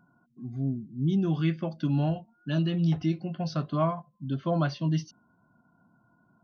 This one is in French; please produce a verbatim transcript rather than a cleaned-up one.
vous minorez fortement l'indemnité compensatoire de formation destinée